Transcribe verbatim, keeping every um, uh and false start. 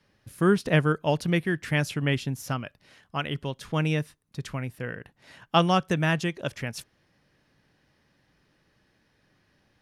first ever Ultimaker Transformation Summit on April twentieth to twenty-third. Unlock the magic of transformation.